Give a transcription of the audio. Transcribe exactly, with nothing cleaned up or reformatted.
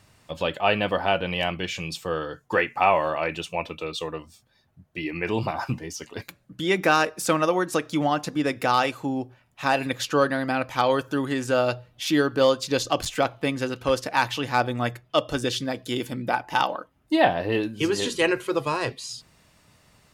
of like, I never had any ambitions for great power. I just wanted to sort of be a middleman, basically. Be a guy. So in other words, like, you want to be the guy who had an extraordinary amount of power through his uh, sheer ability to just obstruct things, as opposed to actually having like a position that gave him that power. Yeah. His, he was his... just in it for the vibes.